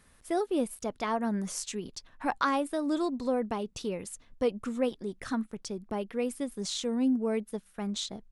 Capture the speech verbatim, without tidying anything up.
Sylvia stepped out on the street, her eyes a little blurred by tears, but greatly comforted by Grace's assuring words of friendship.